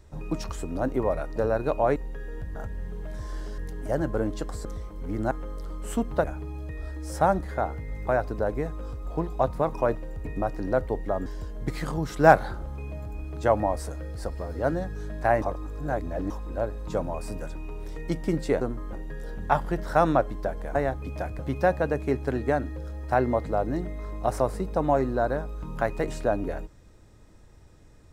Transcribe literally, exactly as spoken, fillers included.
uch qismdan iborat. Sizlarga oid. Yana birinchi qism bino sudda Sangha hayotidagi xulq-atvar qoida matnlar to'plami bikhushlar jamoasi hisoblanadi. Ya'ni tayinlar jamoasidir. Ikkinchi Aqid hamma Pitaka. Pitaka. Pitakada keltirilgan ta'limotlarning asosiy tamoyillari qayta ishlangan.